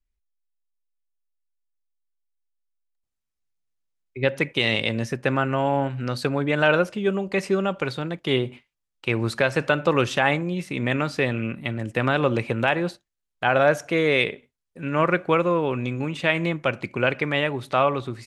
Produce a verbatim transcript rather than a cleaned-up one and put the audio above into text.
Fíjate que en ese tema no, no sé muy bien. La verdad es que yo nunca he sido una persona que, que buscase tanto los shinies y menos en, en el tema de los legendarios. La verdad es que no recuerdo ningún shiny en particular que me haya gustado lo suficiente